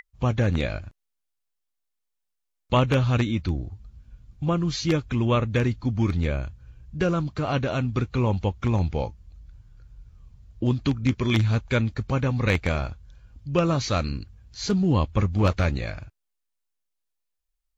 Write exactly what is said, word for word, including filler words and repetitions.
padanya. Pada hari itu, manusia keluar dari kuburnya dalam keadaan berkelompok-kelompok, untuk diperlihatkan kepada mereka balasan semua perbuatannya.